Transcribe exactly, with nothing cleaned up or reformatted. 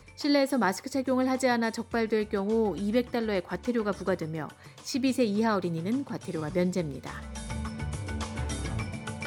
실내에서 마스크 착용을 하지 않아 적발될 경우 이백 달러의 과태료가 부과되며 십이 세 이하 어린이는 과태료가 면제입니다.